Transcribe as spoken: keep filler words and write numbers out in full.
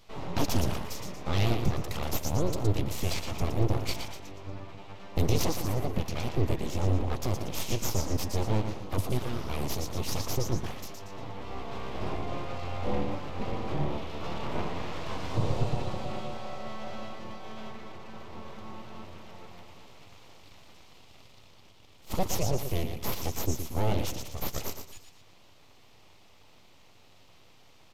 Hallo und liebe Fischkaperinnen. In dieser Folge begleiten wir die jungen Leute mit Fritze und Dürre auf ihrer Reise durch Sachsen-Anhalt. Fritze und Felix flitzen fröhlich durch Boston.